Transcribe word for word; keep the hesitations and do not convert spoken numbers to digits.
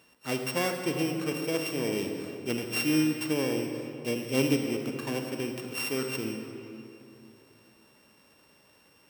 I talked to him professionally in a keen tone and ended with the confident assertion,